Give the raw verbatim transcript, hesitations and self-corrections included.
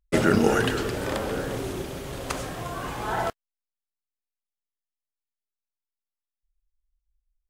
Lord.